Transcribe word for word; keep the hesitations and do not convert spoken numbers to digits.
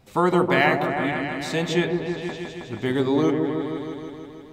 Further back, you cinch it, the bigger the loop.